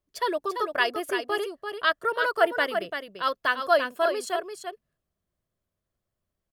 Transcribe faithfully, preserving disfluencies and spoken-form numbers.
ଲୋକଙ୍କ ପ୍ରାଇଭେସି ଉପରେ ଆକ୍ରମଣ କରିପାରିବେ ଆଉ ତାଙ୍କ ଇନଫର୍ମେସନ୍